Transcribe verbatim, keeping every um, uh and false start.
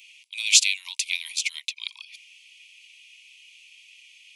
Another standard altogether has directed my life.